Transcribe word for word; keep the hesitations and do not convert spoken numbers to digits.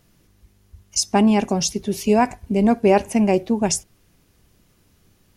Espainiar konstituzioak denok behartzen gaitu gaztetu.